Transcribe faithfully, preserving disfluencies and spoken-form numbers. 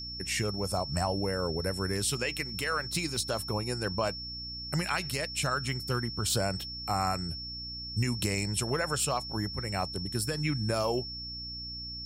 it should without malware or whatever it is. So they can guarantee the stuff going in there. But I mean, I get charging thirty percent on new games or whatever software you're putting out there, because then you know